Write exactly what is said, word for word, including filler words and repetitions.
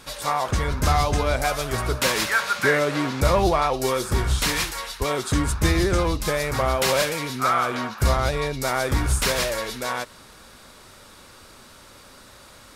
Talking about what happened yesterday. Girl, you know I wasn't shit, but you still came my way. Now you crying, now you sad, now